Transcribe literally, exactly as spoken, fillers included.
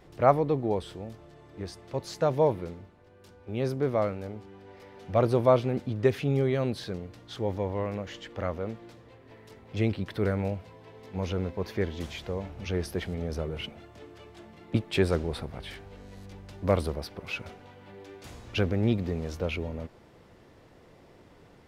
Prawo do głosu jest podstawowym, niezbywalnym, bardzo ważnym i definiującym słowo wolność prawem, dzięki któremu możemy potwierdzić to, że jesteśmy niezależni. Idźcie zagłosować. Bardzo was proszę, żeby nigdy nie zdarzyło nam